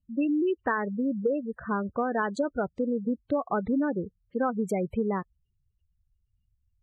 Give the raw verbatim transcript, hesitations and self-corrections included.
Delhi ତାର୍ବି bag ଖାଁଙ୍କ ରାଜ ପ୍ରତିନିଧିତ୍ୱ ଅଧୀନରେ ରହିଯାଇଥିଲା।